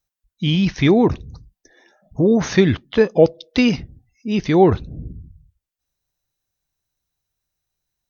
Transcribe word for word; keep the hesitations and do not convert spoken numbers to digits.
i fjor. Hun fylte åtti i fjor.